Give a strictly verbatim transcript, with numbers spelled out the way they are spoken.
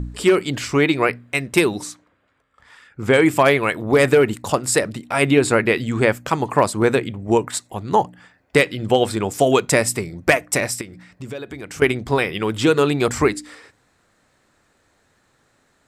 here in trading, right, entails verifying, right, whether the concept, the ideas, right, that you have come across, whether it works or not. That involves, you know, forward testing, back testing, developing a trading plan, you know, journaling your trades.